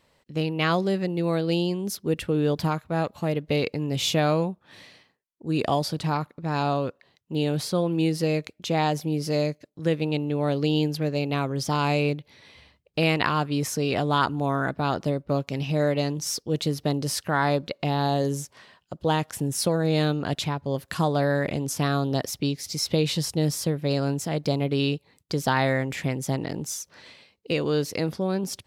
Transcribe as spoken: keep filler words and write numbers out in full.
They now live in New Orleans, which we will talk about quite a bit in the show. We also talk about neo-soul music, jazz music, living in New Orleans where they now reside, and obviously a lot more about their book Inheritance, which has been described as a black sensorium, a chapel of color and sound that speaks to spaciousness, surveillance, identity, desire, and transcendence. It was influenced